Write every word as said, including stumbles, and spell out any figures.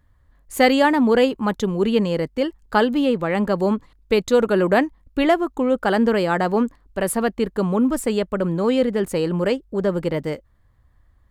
சரியான முறை மற்றும் உரிய நேரத்தில் கல்வியை வழங்கவும், பெற்றோர்களுடன் பிளவுக்குழு கலந்துரையாடவும் பிரசவத்திற்கு முன்பு செய்யப்படும் நோயறிதல் செயல்முறை உதவுகிறது.